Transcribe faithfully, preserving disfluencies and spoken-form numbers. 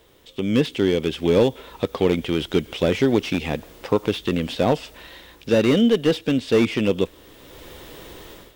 the mystery of his will, according to his good pleasure, which he had purposed in himself, that in the dispensation of the